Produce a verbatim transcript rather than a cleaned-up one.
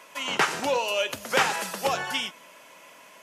Would, that's what he